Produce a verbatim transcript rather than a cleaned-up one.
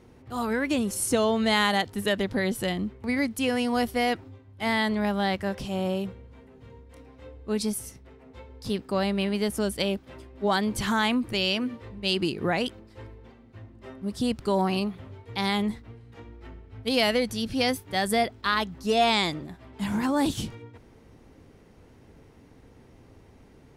Oh, we were getting so mad at this other person. We were dealing with it, and we're like, okay, we'll just keep going. Maybe this was a one-time thing. Maybe, right? We keep going, and the other D P S does it again. And we're like...